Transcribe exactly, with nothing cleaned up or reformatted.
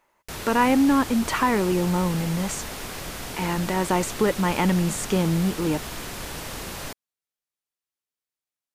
But I am not entirely alone in this, and as I split my enemy's skin neatly apart,